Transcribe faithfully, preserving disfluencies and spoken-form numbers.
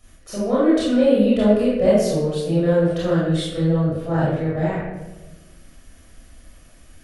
It's a wonder to me you don't get bed sores the amount of time you spend on the flat of your back.